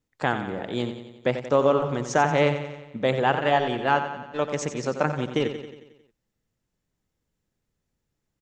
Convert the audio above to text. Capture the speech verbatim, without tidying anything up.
cambia y ves todos los mensajes, ves la realidad de lo que se quiso transmitir.